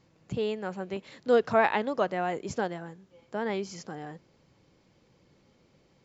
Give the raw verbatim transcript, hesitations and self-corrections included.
Tane or something no correct I know got that one it's not that one the one I use is not that one